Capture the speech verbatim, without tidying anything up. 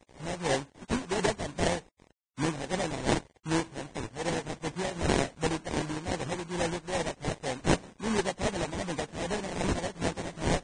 ครับผมเดี๋ยวเดี๋ยวก่อนไปลุงผมก็ได้หน่อยนะมีของติดให้ด้วยครับไปเที่ยวมาบริการดีมากแต่ให้ดูแลลูกด้วยนะครับผมนี่มีกระเช้าแต่เราไม่ได้เป็นกระเช้าด้วยนะครับ